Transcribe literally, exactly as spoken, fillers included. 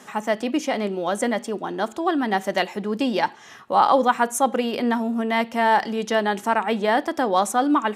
المباحثات بشأن الموازنة والنفط والمنافذ الحدودية. وأوضحت صبري أنه هناك لجان فرعية تتواصل مع